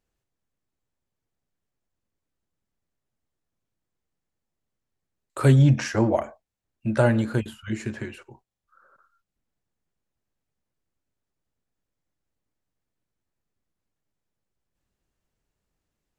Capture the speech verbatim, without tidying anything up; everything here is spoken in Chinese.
可以一直玩，但是你可以随时退出。